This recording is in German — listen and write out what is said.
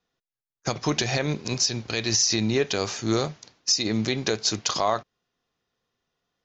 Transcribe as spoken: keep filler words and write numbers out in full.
Kaputte Hemden sind prädestiniert dafür, sie im Winter zu tragen.